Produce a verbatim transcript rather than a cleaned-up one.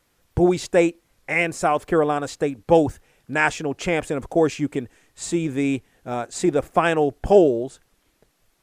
Bowie State and South Carolina State, both national champs. And, of course, you can see the uh, see the final polls